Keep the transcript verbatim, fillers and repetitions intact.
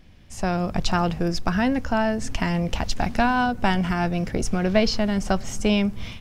So a child who's behind the class can catch back up and have increased motivation and self-esteem.